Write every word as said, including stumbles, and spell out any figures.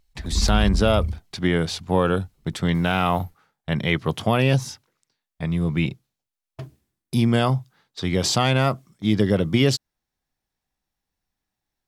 who signs up to be a supporter between now and April twentieth, and you will be email. So you got to sign up. You either got to be a